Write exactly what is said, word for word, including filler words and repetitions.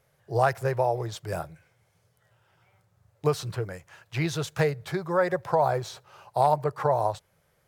like they've always been. Listen to me. Jesus paid too great a price on the cross